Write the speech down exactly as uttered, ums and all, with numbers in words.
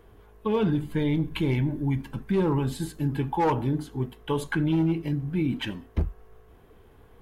Early fame came with appearances and recordings with Toscanini and Beecham.